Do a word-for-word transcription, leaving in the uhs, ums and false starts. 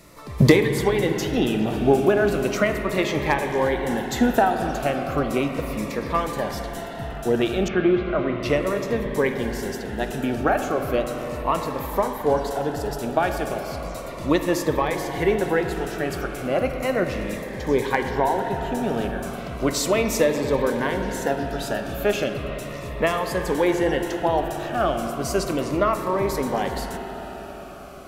David Swain and team were winners of the transportation category in the two thousand ten Create the Future contest, where they introduced a regenerative braking system that can be retrofit onto the front forks of existing bicycles. With this device, hitting the brakes will transfer kinetic energy to a hydraulic accumulator, which Swain says is over ninety-seven percent efficient. Now, since it weighs in at twelve pounds, the system is not for racing bikes,